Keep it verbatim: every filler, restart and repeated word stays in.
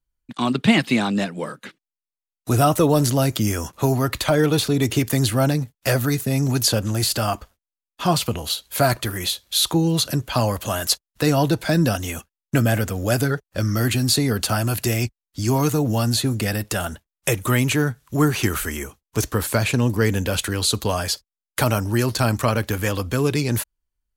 on the Pantheon Network. Without the ones like you, who work tirelessly to keep things running, everything would suddenly stop. Hospitals, factories, schools, and power plants, they all depend on you. No matter the weather, emergency, or time of day, you're the ones who get it done. At Grainger, we're here for you with professional-grade industrial supplies. Count on real-time product availability and